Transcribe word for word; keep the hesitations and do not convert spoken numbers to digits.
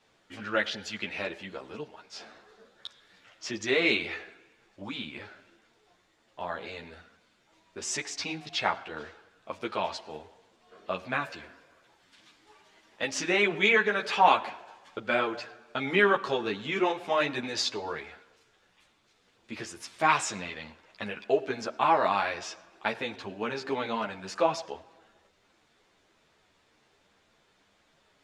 different directions you can head if you've got little ones. Today, we are in the sixteenth chapter of the Gospel of Matthew. And today we are going to talk about a miracle that you don't find in this story, because it's fascinating and it opens our eyes, I think, to what is going on in this gospel.